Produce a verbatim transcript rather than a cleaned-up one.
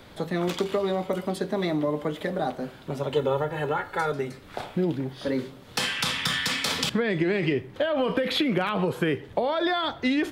Só tem outro problema que pode acontecer também, a mola pode quebrar, tá? Mas se ela quebrar, vai carregar a cara dele. Meu Deus. Peraí. Vem aqui, vem aqui. Eu vou ter que xingar você. Olha isso.